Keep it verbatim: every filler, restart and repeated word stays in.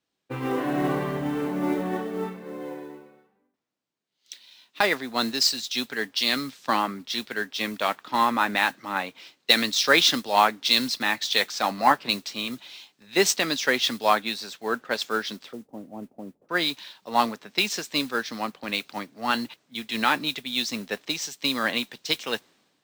Hi everyone, this is Jupiter Jim from Jupiter Jim dot com. I'm at my demonstration blog, Jim's MaxGXL Marketing Team. This demonstration blog uses WordPress version three point one point three along with the Thesis theme version one point eight point one. You do not need to be using the Thesis theme or any particular